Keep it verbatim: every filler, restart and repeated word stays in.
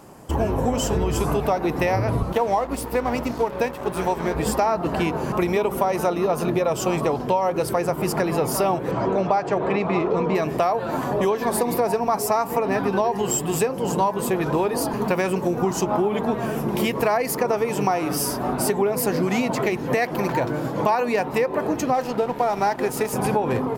Concurso no Instituto Água e Terra, que é um órgão extremamente importante para o desenvolvimento do Estado, que primeiro faz as liberações de outorgas, faz a fiscalização, combate ao crime ambiental, e hoje nós estamos trazendo uma safra, né, de novos, duzentos novos servidores, através de um concurso público, que traz cada vez mais segurança jurídica e técnica para o I A T, para continuar ajudando o Paraná a crescer e se desenvolver.